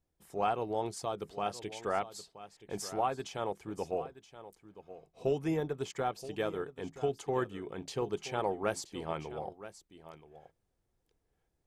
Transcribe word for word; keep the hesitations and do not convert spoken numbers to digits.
flat alongside the plastic straps, and slide the channel through the hole. Hold the end of the straps together and pull toward you until the channel rests behind the wall.